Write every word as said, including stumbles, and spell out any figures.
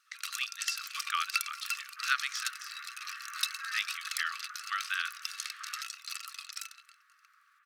completeness of what God is about to do. Does that make sense? Thank you, Carol, for that.